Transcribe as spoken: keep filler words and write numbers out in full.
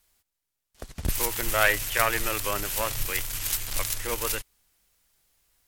Spoken by Charlie Milburn of Osprey, October the